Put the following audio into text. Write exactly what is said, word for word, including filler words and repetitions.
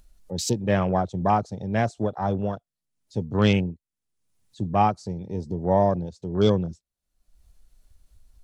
or sitting down watching boxing. And that's what I want to bring to boxing, is the rawness, the realness.